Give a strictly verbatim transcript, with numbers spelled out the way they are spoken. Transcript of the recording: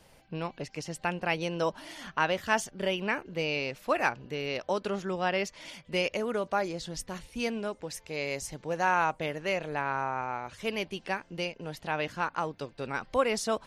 No, es que se están trayendo abejas reina de fuera, de otros lugares de Europa, y eso está haciendo pues que se pueda perder la genética de nuestra abeja autóctona. Por eso